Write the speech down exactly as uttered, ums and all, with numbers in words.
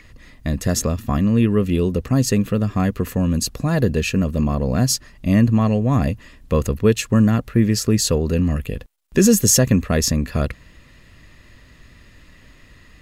And Tesla finally revealed the pricing for the high-performance Plaid edition of the Model S and Model Y, both of which were not previously sold in market. This is the second pricing cut.